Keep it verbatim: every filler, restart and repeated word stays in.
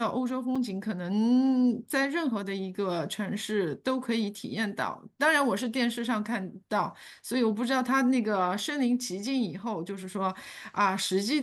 欧洲风景，可能在任何的一个城市都可以体验到。当然我是电视上看到，所以我不知道它那个身临其境以后，就是说啊，实际